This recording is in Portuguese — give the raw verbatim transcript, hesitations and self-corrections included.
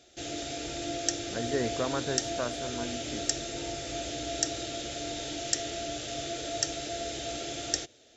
Mas e aí, qual a matéria que está achando mais difícil?